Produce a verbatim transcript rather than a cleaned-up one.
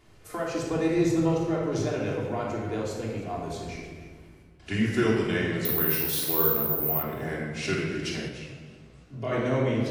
Precious, but it is the most representative of Roger Goodell's thinking on this issue. Do you feel the name is a racial slur, number one, and should it be changed? By no means.